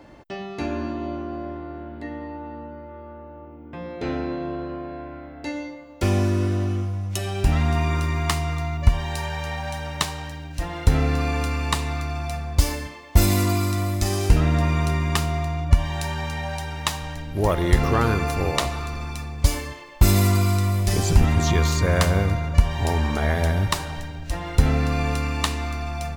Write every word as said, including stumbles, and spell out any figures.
What are you crying for? Is it because you're sad or mad?